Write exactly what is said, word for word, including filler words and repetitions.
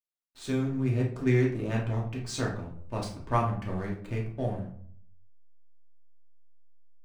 Soon we had cleared the Antarctic Circle plus the promontory of Cape Horn.